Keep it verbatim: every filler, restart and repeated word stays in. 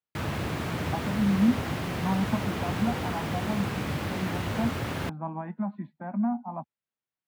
Aquest límit no és aplicable en el cas de disposició directa des del vehicle cisterna a la